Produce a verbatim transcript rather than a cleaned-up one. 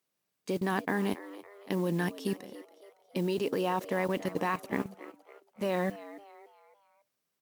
did not earn it, and would not keep it. Immediately after, I went to the bathroom. There,